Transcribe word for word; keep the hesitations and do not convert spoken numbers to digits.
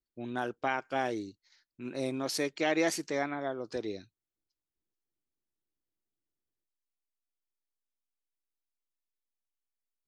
una alpaca y eh, no sé qué harías si te ganas la lotería.